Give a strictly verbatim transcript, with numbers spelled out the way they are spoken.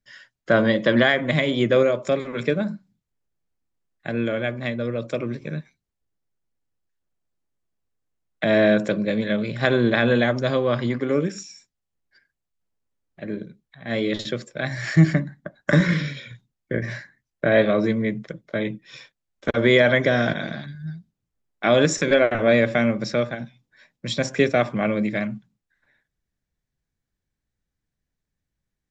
طب طب لاعب نهائي دوري ابطال قبل كده؟ هل لو لعب نهائي دوري ابطال قبل كده؟ آه طب جميل أوي. هل هل اللاعب ده هو هيوجو لوريس؟ ال... أيوة شفت بقى. طيب عظيم جدا. طيب طب إيه أرجع. أو لسه بيلعب، أيوة فعلا، بس هو فعلا مش ناس كتير تعرف المعلومة دي فعلا.